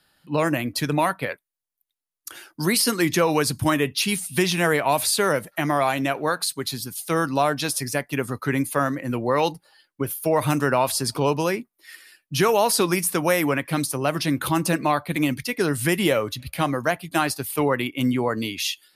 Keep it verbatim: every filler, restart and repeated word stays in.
learning to the market. Recently, Joe was appointed Chief Visionary Officer of M R I Networks, which is the third largest executive recruiting firm in the world with four hundred offices globally. Joe also leads the way when it comes to leveraging content marketing, in particular video, to become a recognized authority in your niche.